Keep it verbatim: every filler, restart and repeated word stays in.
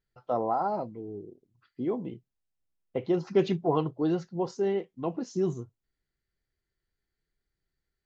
tá lá no filme é que ele fica te empurrando coisas que você não precisa.